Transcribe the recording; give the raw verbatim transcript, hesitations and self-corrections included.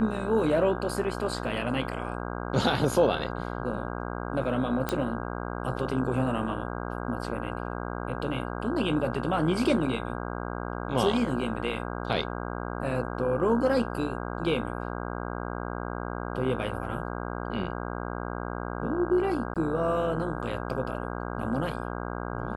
ムをやろうとする人しかやらないから。そうだね。そうだからまあもちろん圧倒的に好評ならまあ間違いないんだけど。えっとね、どんなゲームかっていうと、まあ二次元のゲーム。まあ、ツーディー のゲームで、はい。えっと、ローグライクゲームと言えばいいのかな。うん。ローグライクはなんかやったことある？なんもない？